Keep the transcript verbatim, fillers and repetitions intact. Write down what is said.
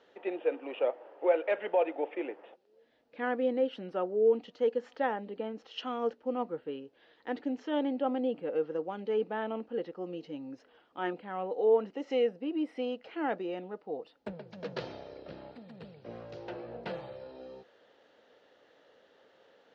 In Saint Lucia, well, everybody go feel it. Caribbean nations are warned to take a stand against child pornography and concern in Dominica over the one-day ban on political meetings. I'm Carol Orr, and this is B B C Caribbean Report.